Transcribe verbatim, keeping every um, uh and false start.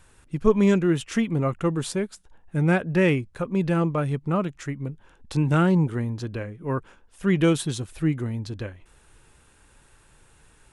He put me under his treatment October sixth, and that day cut me down by hypnotic treatment to nine grains a day, or three doses of three grains a day.